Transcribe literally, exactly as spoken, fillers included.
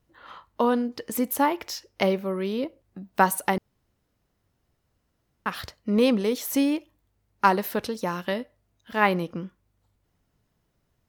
Und sie zeigt Avery, was ein macht, nämlich sie alle Vierteljahre reinigen.